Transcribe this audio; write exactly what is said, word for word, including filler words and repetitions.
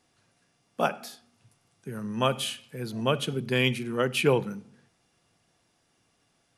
But they are much, as much of a danger to our children